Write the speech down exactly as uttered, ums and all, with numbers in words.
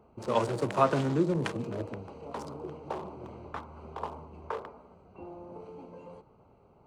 So aus, als ob Vater eine Lüge gefunden hätte.